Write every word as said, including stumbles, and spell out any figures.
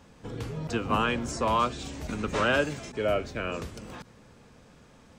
Divine sauce and the bread, get out of town.